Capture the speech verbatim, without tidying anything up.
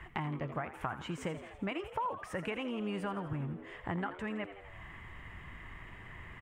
and uh, great fun. She said, many folks are getting emus on a whim and not doing their